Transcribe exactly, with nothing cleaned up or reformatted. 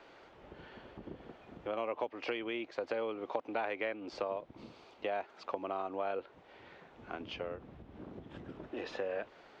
You have another couple, three weeks, I'd say we'll be cutting that again. So yeah, it's coming on well, and sure, it's uh,